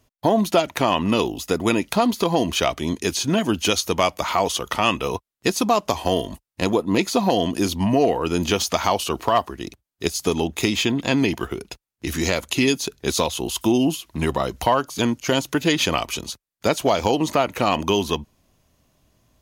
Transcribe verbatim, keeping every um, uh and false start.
Homes dot com knows that when it comes to home shopping, it's never just about the house or condo. It's about the home. And what makes a home is more than just the house or property. It's the location and neighborhood. If you have kids, it's also schools, nearby parks, and transportation options. That's why Homes dot com goes above